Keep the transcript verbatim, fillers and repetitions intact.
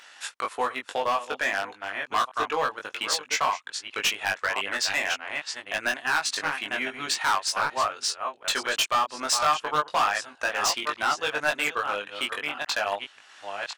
Before he pulled off the band, marked the door with a piece of chalk, which he had ready in his hand, and then asked him if he knew whose house that was, to which Baba Mustapha replied that as he did not live in that neighborhood, he could not tell. What?